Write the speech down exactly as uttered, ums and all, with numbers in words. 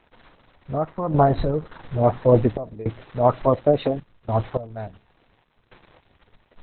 Not for myself, not for the public, not for fashion, not for man.